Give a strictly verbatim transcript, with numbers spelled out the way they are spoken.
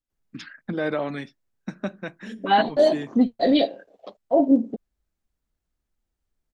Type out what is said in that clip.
Leider auch nicht. Warte, Upsi. liegt bei mir auch gut.